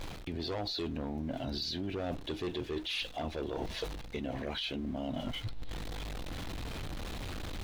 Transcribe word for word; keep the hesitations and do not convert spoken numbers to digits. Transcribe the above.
He was also known as Zurab Davidovich Avalov in a Russian manner.